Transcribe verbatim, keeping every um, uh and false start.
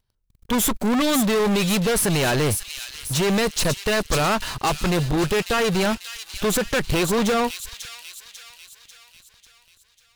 तुस कु'न होंदे ओ मिगी दस्सने आह्ले जे मैं छत्तै परा अपने बूह्टे ढाई देआं? तुस ढट्ठे खूह् जाओ।